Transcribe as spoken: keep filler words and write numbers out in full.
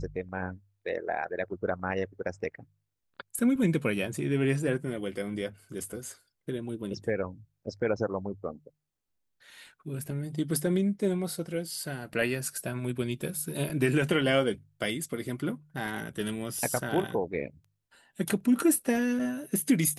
este tema de la, de la cultura maya, cultura azteca. Está muy bonito por allá, sí, deberías darte una vuelta un día de estos. Sería muy bonito. Espero, espero hacerlo muy pronto. Justamente, y pues también tenemos otras ah, playas que están muy bonitas. Eh, del otro lado del país, por ejemplo, ah, tenemos ah, Acapulco, que Acapulco está, es turístico.